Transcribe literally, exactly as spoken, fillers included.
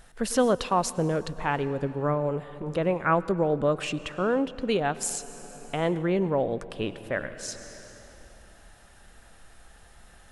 Priscilla tossed the note to Patty with a groan, and getting out the roll book, she turned to the F's and re-enrolled Kate Ferris.